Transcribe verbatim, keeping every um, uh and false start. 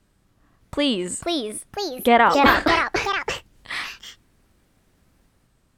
Please. Please. Please. Get up. Get up. Get up. Get up.